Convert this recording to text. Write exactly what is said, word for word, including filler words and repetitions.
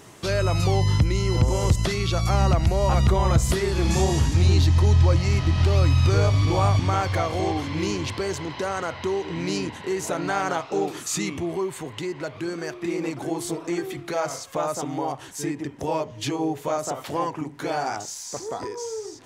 Après l'amour, ni on pense déjà à la mort, à quand la cérémonie. J'ai côtoyé des toys, beurre, noir, macaroni. J'pèse mon Tanato-ni et sa nana aussi. Pour eux, fourguer de la demeure, tes négros sont efficaces. Face à moi, c'était propre Joe, face à Frank Lucas. Yes.